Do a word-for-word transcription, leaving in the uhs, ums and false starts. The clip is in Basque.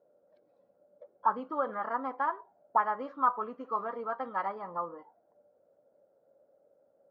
Adituen erranetan, paradigma politiko berri baten garaian gaude.